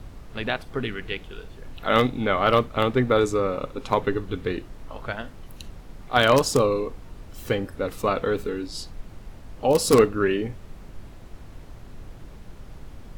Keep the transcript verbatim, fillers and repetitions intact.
Like, that's pretty ridiculous here. I don't know. I don't I don't think that is a, a topic of debate. Okay. I also think that flat earthers also agree